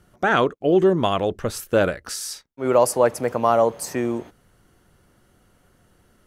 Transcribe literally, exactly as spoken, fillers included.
about older model prosthetics. We would also like to make a model to